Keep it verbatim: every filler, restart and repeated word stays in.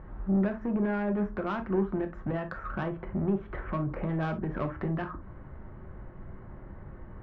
Das Signal des Drahtlosnetzwerks reicht nicht vom Keller bis auf den Dach.